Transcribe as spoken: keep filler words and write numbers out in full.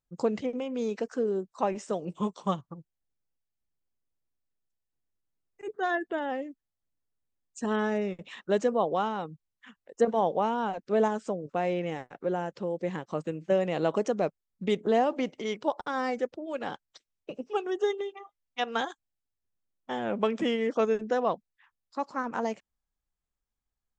คนที่ไม่มีก็คือคอยส่งข้อความตายตายใช่แล้วจะบอกว่าจะบอกว่าเวลาส่งไปเนี่ยเวลาโทรไปหา call center เนี่ยเราก็จะแบบบิดแล้วบิดอีกเพราะอายจะพูดอ่ะมันไม่ใช่ง่ายๆกันนะเออบางที call center บอกข้อความอะไร